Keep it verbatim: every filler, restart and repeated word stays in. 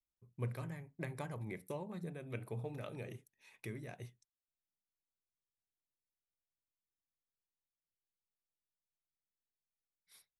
Mình có đang đang có đồng nghiệp tốt á, cho nên mình cũng không nỡ nghỉ kiểu vậy.